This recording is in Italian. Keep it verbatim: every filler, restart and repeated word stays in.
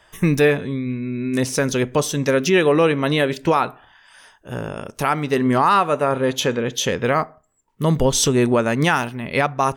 nel senso che posso interagire con loro in maniera virtuale eh, tramite il mio avatar, eccetera eccetera, non posso che guadagnarne e abbattere